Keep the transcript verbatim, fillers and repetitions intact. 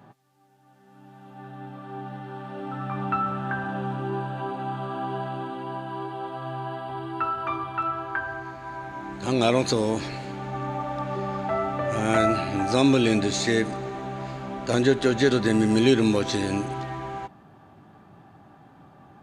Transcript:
Angaronso and Zambal in the shape, Tanjo Jojero de Milirum Bochin.